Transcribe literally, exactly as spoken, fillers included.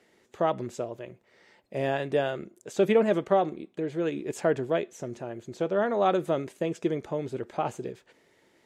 problem solving. And um, so if you don't have a problem, there's really, it's hard to write sometimes. And so there aren't a lot of um, Thanksgiving poems that are positive.